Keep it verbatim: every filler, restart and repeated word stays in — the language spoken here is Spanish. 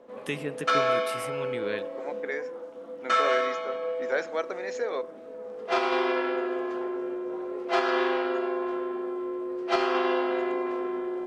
Hay gente con muchísimo nivel. ¿Cómo crees? Nunca lo había visto. ¿Y sabes jugar también ese o...?